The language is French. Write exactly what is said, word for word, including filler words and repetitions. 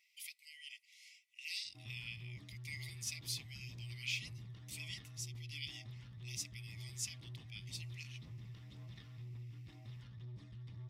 Faites-moi huiler. Là, euh, quand un grain de sable se met dans la machine, très vite, ça peut dérailler. Là, c'est pas des grains de sable dont on parle, mais c'est une plage.